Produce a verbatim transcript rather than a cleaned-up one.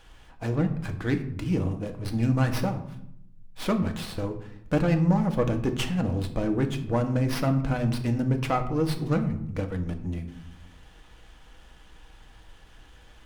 I learnt a great deal that was new myself, so much so that I marveled at the channels by which one may sometimes in the metropolis learn government news.